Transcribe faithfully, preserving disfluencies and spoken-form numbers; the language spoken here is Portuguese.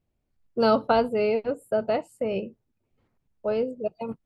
Não, fazer eu até sei. Pois é.